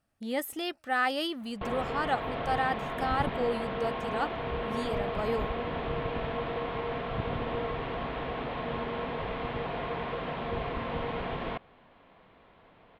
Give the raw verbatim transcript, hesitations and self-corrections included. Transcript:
यसले प्रायै विद्रोह र उत्तराधिकारको युद्धतिर लिएर गयो।